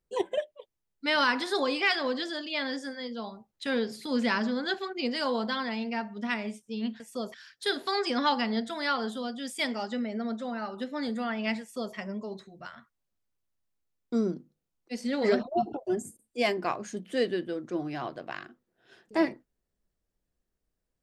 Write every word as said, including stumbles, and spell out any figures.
没有啊，就是我一开始我就是练的是那种就是速侠什么，这风景这个我当然应该不太行。色彩就是风景的话，我感觉重要的说就是线稿就没那么重要，我觉得风景重要应该是色彩跟构图吧。嗯，对，其实我的人工可能线稿是最最最重要的吧。对，但